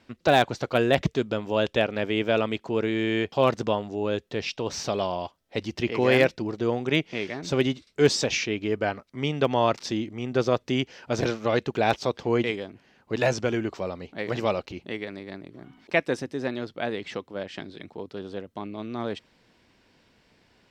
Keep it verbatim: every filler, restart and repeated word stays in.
Találkoztak a legtöbben Walter nevével, amikor ő harcban volt Stosszal a hegyi trikóért, Tour de Hongrie. Igen. Szóval így összességében mind a Marci, mind az Atti, azért rajtuk látszott, hogy, igen. hogy lesz belőlük valami, igen. vagy valaki. Igen, igen, igen. kétezer-tizennyolcban elég sok versenyzőnk volt, hogy azért a Pannonnal, és